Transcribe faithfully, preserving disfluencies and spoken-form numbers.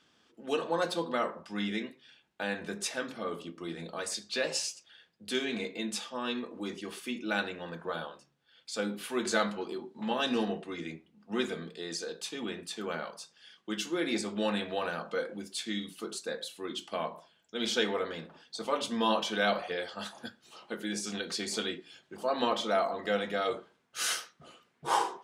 When, when I talk about breathing and the tempo of your breathing, I suggest doing it in time with your feet landing on the ground. So, for example, it, my normal breathing rhythm is a two in, two out, which really is a one in, one out, but with two footsteps for each part. Let me show you what I mean. So if I just march it out here, hopefully this doesn't look too silly, but if I march it out, I'm going to go